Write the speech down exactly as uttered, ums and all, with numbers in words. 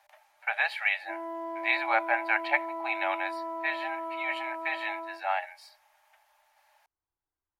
For this reason, these weapons are technically known as fission-fusion-fission designs.